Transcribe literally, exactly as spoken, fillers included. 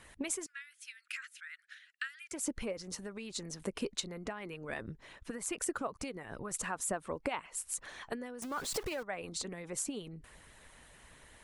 Missus Merrithew and Catherine early disappeared into the regions of the kitchen and dining room, for the six o'clock dinner was to have several guests, and there was much to be arranged and overseen.